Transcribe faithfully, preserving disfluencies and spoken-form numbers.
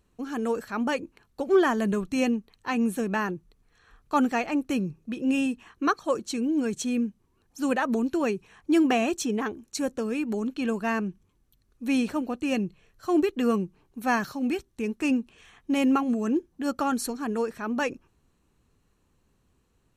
Hà Nội khám bệnh cũng là lần đầu tiên anh rời bản. Con gái anh Tỉnh bị nghi mắc hội chứng người chim. Dù đã bốn tuổi nhưng bé chỉ nặng chưa tới bốn ki lô gam. Vì không có tiền, không biết đường và không biết tiếng Kinh nên mong muốn đưa con xuống Hà Nội khám bệnh.